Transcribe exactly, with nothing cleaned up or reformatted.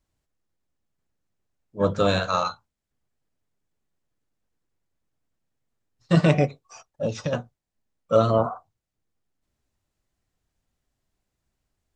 वो तो है हाँ। अच्छा। तो हाँ।